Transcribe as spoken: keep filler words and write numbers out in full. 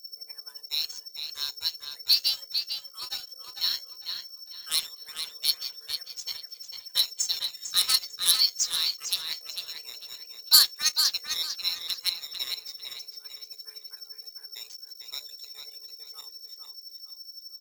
We're going to run a base. Uh, but uh, digging, digging, although done, done, I don't recommend it one hundred percent. So I haven't done it, so I don't recommend it. But practice, practice, I've had bad experiences when I get my base. As long as we keep everything under control.